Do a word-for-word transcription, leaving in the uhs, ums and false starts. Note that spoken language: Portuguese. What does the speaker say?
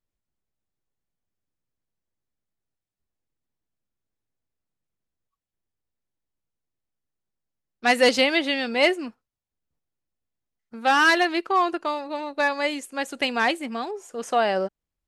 Mas é gêmeo, gêmeo mesmo? Vale, me conta como, como, como é isso. Mas tu tem mais irmãos ou só ela?